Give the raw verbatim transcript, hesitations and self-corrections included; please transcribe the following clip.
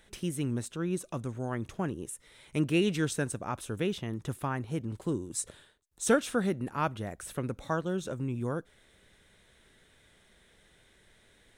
teasing mysteries of the Roaring Twenties. Engage your sense of observation to find hidden clues. Search for hidden objects from the parlors of New York.